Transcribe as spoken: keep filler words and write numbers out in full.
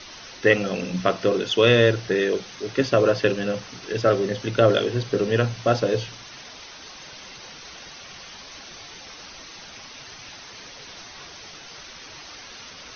tenga un factor de suerte, o, o qué sabrá hacerme, ¿no? Es algo inexplicable a veces, pero mira, pasa eso.